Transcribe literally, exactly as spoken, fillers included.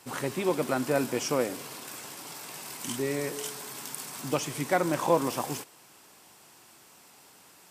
objetivo que plantea el P S O E de dosificar mejor los ajustes